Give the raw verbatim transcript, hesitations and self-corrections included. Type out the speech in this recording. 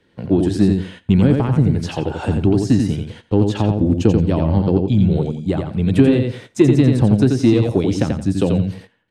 过，就是你们会发现你们吵的很多事情都超不重要，然后都一模一样，你们就会渐渐从这些回想之中